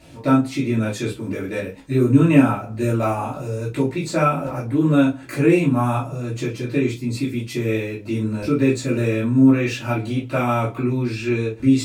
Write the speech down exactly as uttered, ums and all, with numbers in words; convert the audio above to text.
Important și din acest punct de vedere. Reuniunea de la uh, Toplița adună creima uh, cercetării științifice din județele Mureș, Harghita, Cluj, Bis,